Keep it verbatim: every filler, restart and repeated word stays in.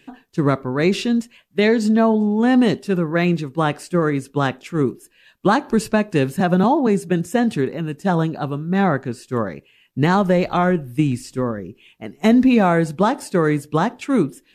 to reparations, there's no limit to the range of Black stories, Black truths. Black perspectives haven't always been centered in the telling of America's story. Now they are the story. And N P R's Black Stories, Black Truths